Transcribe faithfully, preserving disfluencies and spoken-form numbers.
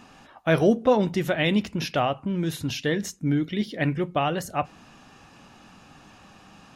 Europa und die Vereinigten Staaten müssen schnellstmöglich ein globales Ab